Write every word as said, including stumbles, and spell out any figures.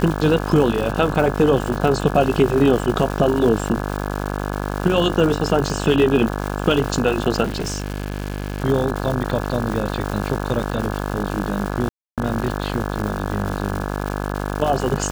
Yapınca da Puyol ya. Hem karakteri olsun, hem stoperdeki yeteneği olsun, kaptanlığı olsun. Puyol'luk Davinson Sanchez'i söyleyebilirim. Süper Lig için Davinson Sanchez. Puyol tam bir kaptandı gerçekten. Çok karakterli futbolcuydu yani. Puyol ben bir kişi yoktur bence dünya üzerinde. Varsa da